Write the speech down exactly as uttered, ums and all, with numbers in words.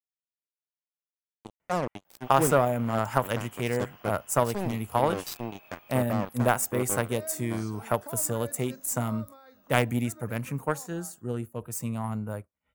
Also, I am a health educator at Salt Lake Community College, and in that space, I get to help facilitate some diabetes prevention courses, really focusing on like